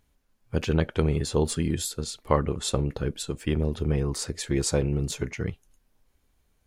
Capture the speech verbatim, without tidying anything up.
Vaginectomy is also used as part of some types of female-to-male sex reassignment surgery.